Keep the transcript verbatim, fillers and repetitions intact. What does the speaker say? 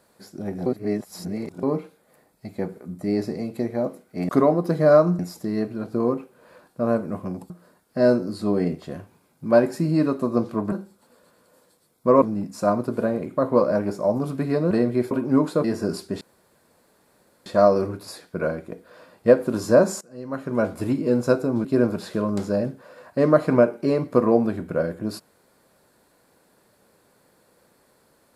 Deze snee door. Ik heb deze één keer gehad. Eén kromme te gaan. Een streep erdoor. Dan heb ik nog een. En zo eentje. Maar ik zie hier dat dat een probleem is. Waarom niet samen te brengen? Ik mag wel ergens anders beginnen. Het probleem geeft dat ik nu ook zou deze speciale routes gebruiken. Je hebt er zes en je mag er maar drie inzetten. Moet keer een verschillende zijn. En je mag er maar één per ronde gebruiken. Dus